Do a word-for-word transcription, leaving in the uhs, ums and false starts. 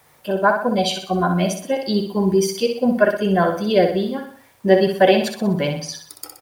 que el va conèixer com a mestre i hi convisqué compartint el dia a dia de diferents convents.